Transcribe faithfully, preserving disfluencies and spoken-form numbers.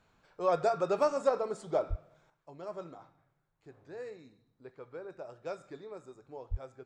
בדבר הזה אדם מסוגל. אומר אבל מה? כדי לקבל את הארגז כלים הזה, זה כמו ארגז גדול.